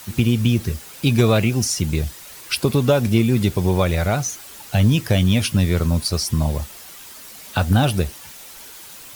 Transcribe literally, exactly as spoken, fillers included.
перебиты, и говорил себе, что туда, где люди побывали раз, они, конечно, вернутся снова. Однажды